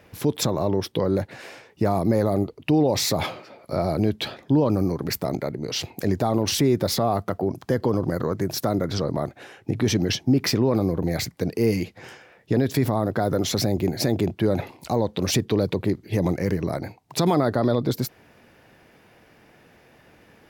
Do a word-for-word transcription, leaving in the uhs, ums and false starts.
futsal-alustoille ja meillä on tulossa ää, nyt luonnonnurmistandardi myös. Eli tämä on ollut siitä saakka, kun tekonurmia ruvettiin standardisoimaan, niin kysymys, miksi luonnonnurmia sitten ei. Ja nyt FIFA on käytännössä senkin, senkin työn aloittanut. Sitten tulee toki hieman erilainen. Samaan aikaan meillä on tietysti